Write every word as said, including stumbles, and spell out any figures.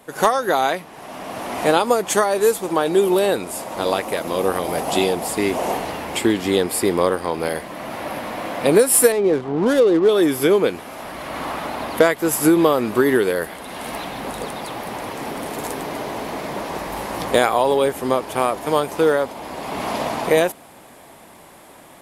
Car guy, and I'm going to try this with my new lens. I like that motorhome at G M C, true G M C motorhome there. And this thing is really, really zooming. In fact, let's zoom on Breeder there. Yeah, all the way from up top. Come on, clear up. Yeah.